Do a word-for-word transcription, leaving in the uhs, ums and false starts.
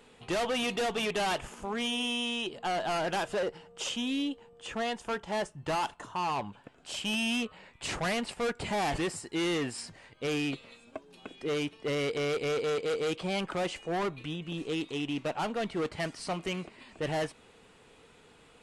w w w dot free uh, uh not uh, chi transfer test dot com. Chi Transfer Test. This is a a a a a, a, a Can Crush for B B eight eighty, but I'm going to attempt something that has